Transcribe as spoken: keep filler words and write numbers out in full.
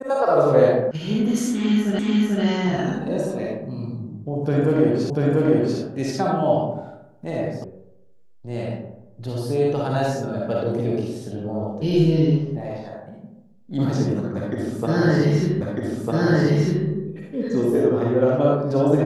だからそれ、ええですね、それ、それ。ですね。うん。本当にドキドキし、本当にドキドキしちゃう。で、しかも、ね、ね、女性と話すのはやっぱりドキドキするものってですね、ええ、大事だね。今じゃなんだけどさ、はい。だけどさ、はい。女性の場合はあんま上手に